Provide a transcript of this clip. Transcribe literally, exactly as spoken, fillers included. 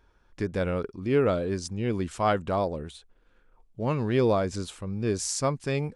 that a lira is nearly five dollars. One realizes from this something